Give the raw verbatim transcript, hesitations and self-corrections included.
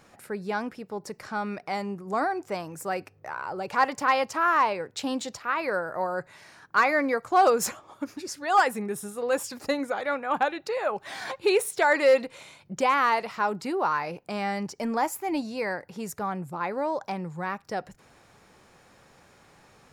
for young people to come and learn things like uh, like how to tie a tie or change a tire or iron your clothes. I'm just realizing this is a list of things I don't know how to do. He started Dad, How Do I? And in less than a year, he's gone viral and racked up